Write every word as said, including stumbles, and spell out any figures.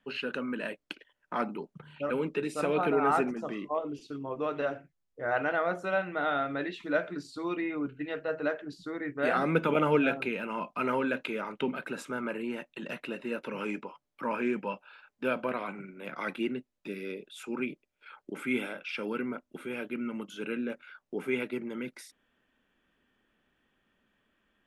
اخش اكمل اكل عندهم لو انت لسه بصراحة واكل أنا ونازل من عكسك البيت. خالص في الموضوع ده. يعني أنا مثلا ما- ماليش في الأكل السوري والدنيا بتاعت الأكل السوري، يا فاهم؟ عم طب انا هقول لك ايه، انا انا هقول لك ايه، عندهم اكله اسمها مريه، الاكله ديت رهيبه رهيبه. دي عباره عن عجينه آه، سوري، وفيها شاورما، وفيها جبنه موتزاريلا، وفيها جبنه ميكس.